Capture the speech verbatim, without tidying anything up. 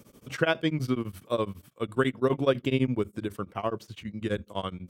the trappings of, of a great roguelike game with the different power-ups that you can get on